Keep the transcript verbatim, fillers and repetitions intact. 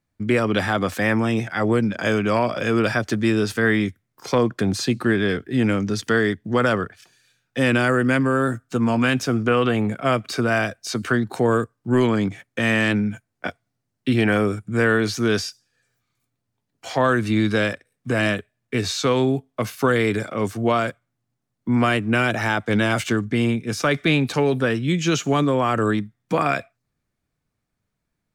be able to have a family. I wouldn't, I would all, it would have to be this very cloaked and secretive, you know, this very whatever. And I remember the momentum building up to that Supreme Court ruling. And, you know, there's this part of you that, that is so afraid of what might not happen after being, it's like being told that you just won the lottery, but